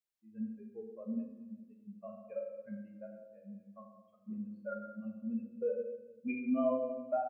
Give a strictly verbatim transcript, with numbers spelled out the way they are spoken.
Even if it's forty-five minutes, it can take some time to get up to the Premier League. That's okay. I mean, we can't catch up again necessarily for ninety minutes. But Maitland-Niles is back